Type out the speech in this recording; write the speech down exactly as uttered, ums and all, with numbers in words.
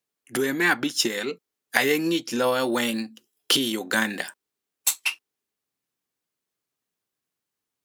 Dwe me abicel aye ngic loyo weng ki Uganda.